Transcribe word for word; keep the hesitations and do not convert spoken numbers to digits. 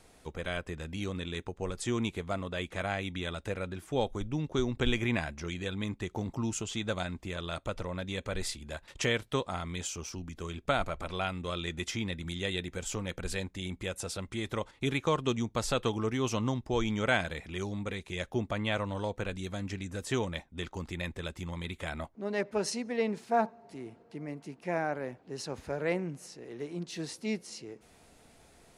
operate da Dio nelle popolazioni che vanno dai Caraibi alla Terra del Fuoco, e dunque un pellegrinaggio idealmente conclusosi davanti alla patrona di Aparecida. Certo, ha ammesso subito il Papa, parlando alle decine di migliaia di persone presenti in piazza San Pietro, il ricordo di un passato glorioso non può ignorare le ombre che accompagnarono l'opera di evangelizzazione del continente latinoamericano. Non è possibile infatti dimenticare le sofferenze e le ingiustizie